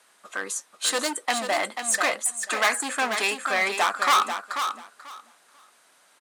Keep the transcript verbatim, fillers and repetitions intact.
shouldn't embed scripts directly from jQuery dot com.